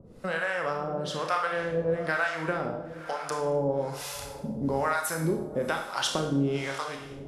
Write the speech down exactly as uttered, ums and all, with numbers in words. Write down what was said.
Ere, ba, solotapenen garai hura ondo gogoratzen du, eta aspaldi gertatu